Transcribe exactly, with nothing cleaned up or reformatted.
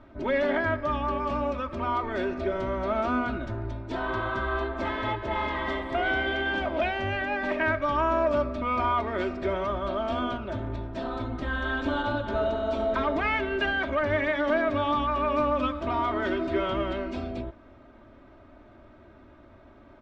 Where have all the flowers gone? Long time passing. Oh, where have all the flowers gone? Long time ago. I wonder where have all the flowers gone?